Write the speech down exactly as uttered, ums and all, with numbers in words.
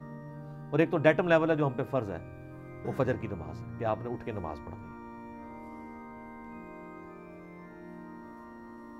और एक तो डेटम लेवल है जो हम पे फर्ज है, वो फजर की नमाज है कि आपने उठ के नमाज पढ़नी है।